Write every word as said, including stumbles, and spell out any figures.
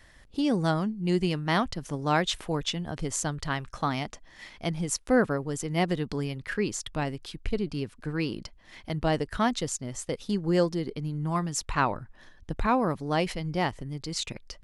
He alone knew the amount of the large fortune of his sometime client, and his fervor was inevitably increased by the cupidity of greed, and by the consciousness that he wielded an enormous power, the power of life and death in the district.